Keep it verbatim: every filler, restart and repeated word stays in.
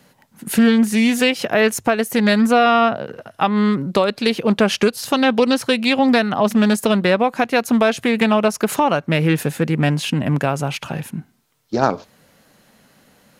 Fühlen Sie sich als Palästinenser am deutlich unterstützt von der Bundesregierung? Denn Außenministerin Baerbock hat ja zum Beispiel genau das gefordert, mehr Hilfe für die Menschen im Gazastreifen. Ja,